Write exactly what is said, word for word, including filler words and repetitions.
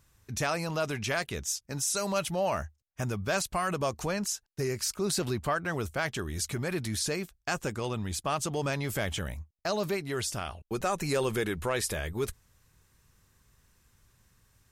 Italian leather jackets, and so much more. And the best part about Quince, they exclusively partner with factories committed to safe, ethical, and responsible manufacturing. Elevate your style without the elevated price tag with